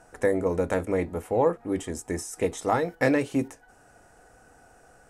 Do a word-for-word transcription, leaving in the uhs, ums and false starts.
rectangle that I've made before, which is this sketch line, and I hit